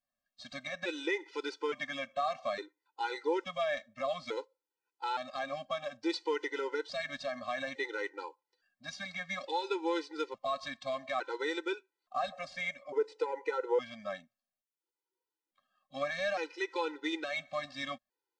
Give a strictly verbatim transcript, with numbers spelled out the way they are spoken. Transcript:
So to get the link for this particular tar file, I'll go to my browser and I'll open this particular website which I'm highlighting right now. This will give you all the versions of Apache Tomcat available. I'll proceed with Tomcat version nine. Over here, I'll click on v nine point zero.